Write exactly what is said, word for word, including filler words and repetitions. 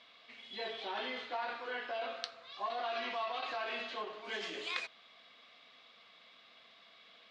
ये चालीस कारपोरेटर और अली बाबा चालीस चोर पूरे ये